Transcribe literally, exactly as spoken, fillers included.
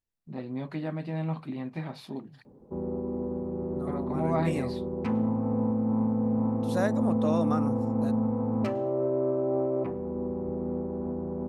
Del mío que ya me tienen los clientes azul. Pero No, ¿cómo mano, el vas en mío. eso? Tú sabes como todo, mano.